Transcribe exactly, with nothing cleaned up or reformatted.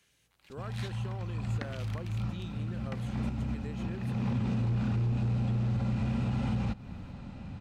Gerard Chachon is uh, Vice Dean of Strategic Initiatives.